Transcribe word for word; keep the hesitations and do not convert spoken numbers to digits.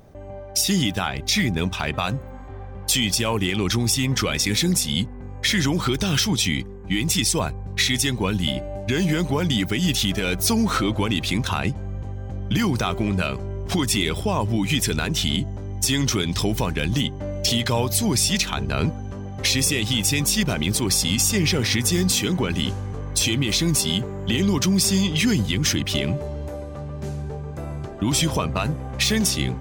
新一代智能排班，聚焦联络中心转型升级，是融合大数据、云计算、时间管理、人员管理为一体的综合管理平台。六大功能破解话务预测难题，精准投放人力，提高作息产能，实现一千七百名作息线上时间全管理，全面升级联络中心运营水平。如需换班，申请